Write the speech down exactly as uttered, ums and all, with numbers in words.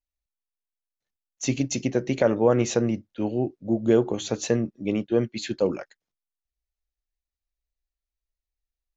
Txiki-txikitatik alboan izan ditugu guk geuk osatzen genituen pisu taulak.